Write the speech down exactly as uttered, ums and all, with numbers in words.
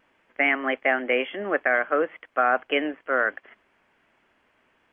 Family Foundation with our host, Bob Ginsberg.